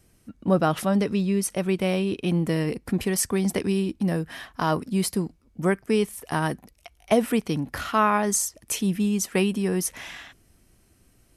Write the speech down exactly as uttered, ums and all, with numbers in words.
mobile phone that we use every day, in the computer screens that we, you know, uh, used to work with, uh, everything, cars, T Vs, radios.